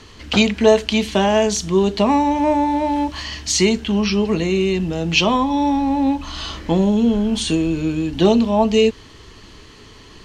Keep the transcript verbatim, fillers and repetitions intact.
Qu'il pleuve, qu'il fasse beau temps, c'est toujours les mêmes gens. On se donne rendez-vous.